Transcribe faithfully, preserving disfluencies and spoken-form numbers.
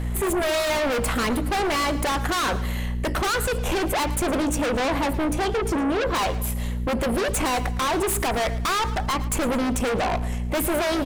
This is Marianne with time to play mag dot com. The classic kids activity table has been taken to new heights with the V TEC iDiscover app activity table. This is a